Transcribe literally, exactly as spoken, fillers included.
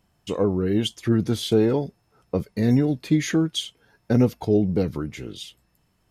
are raised through the sale of annual T-shirts and of cold beverages.